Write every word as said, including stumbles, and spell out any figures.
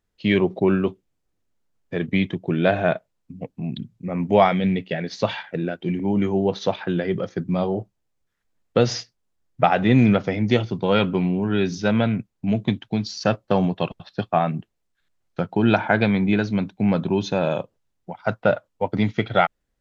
تفكيره كله، تربيته كلها م- م- منبوعة منك. يعني الصح اللي هتقوله لي هو الصح اللي هيبقى في دماغه. بس بعدين المفاهيم دي هتتغير بمرور الزمن، ممكن تكون ثابتة ومترسخة عنده. فكل حاجة من دي لازم تكون مدروسة، وحتى واخدين فكرة